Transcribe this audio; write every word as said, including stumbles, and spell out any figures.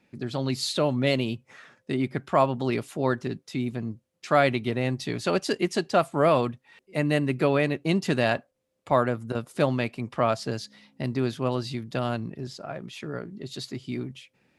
There's only so many that you could probably afford to to even try to get into. So it's a, it's a tough road. And then to go in into that part of the filmmaking process and do as well as you've done is, I'm sure, it's just a huge,